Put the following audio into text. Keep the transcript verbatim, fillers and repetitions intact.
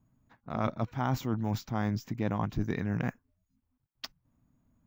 uh, a password most times to get onto the internet.